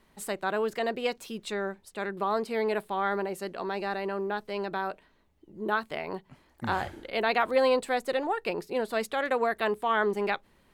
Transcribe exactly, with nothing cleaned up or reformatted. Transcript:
I thought I was going to be a teacher, started volunteering at a farm, and I said, oh, my God, I know nothing about nothing. Uh, and I got really interested in working. You know, so I started to work on farms and got